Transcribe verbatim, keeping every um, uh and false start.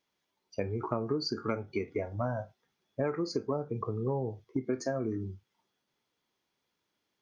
ฉันมีความรู้สึกรังเกียจอย่างมากและรู้สึกว่าเป็นคนโง่ที่พระเจ้าลืม